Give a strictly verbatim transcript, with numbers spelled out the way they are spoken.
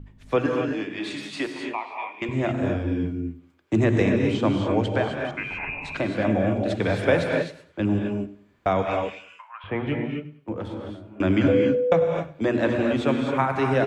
Forleden øh, sidste tirsdag en her, øh, en her dame, som overspærrer creme hver morgen. Det skal være fast, men hun er jo single. Hun er mild, men at hun ligesom har det her